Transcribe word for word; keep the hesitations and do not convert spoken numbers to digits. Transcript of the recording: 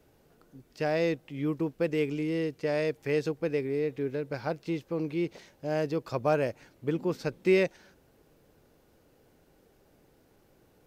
चाहे यूट्यूब पे देख लीजिए, चाहे फेसबुक पे देख लीजिए, ट्विटर पे, हर चीज़ पे उनकी जो खबर है बिल्कुल सत्य है।